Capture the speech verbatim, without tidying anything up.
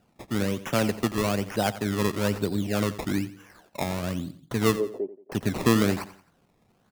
you know, trying to figure out exactly what it was that we wanted to um, deliver to, to consumers.